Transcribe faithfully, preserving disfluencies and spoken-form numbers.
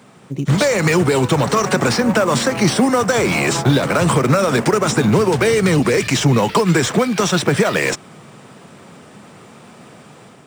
B M W Automotor te presenta los equis uno Days, la gran jornada de pruebas del nuevo B M W equis uno con descuentos especiales.